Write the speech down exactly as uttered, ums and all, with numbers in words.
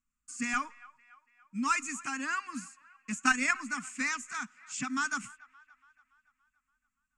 céu, nós estaremos, estaremos na festa chamada